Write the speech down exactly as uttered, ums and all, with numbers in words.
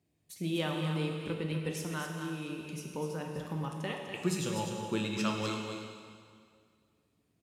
Slee è uno dei, proprio dei personaggi che si può usare per combattere. E questi sono quelli, diciamo,